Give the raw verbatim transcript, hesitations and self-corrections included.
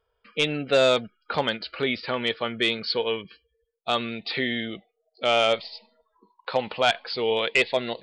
in the comments, please tell me if I'm being sort of um, too uh, complex, or if I'm not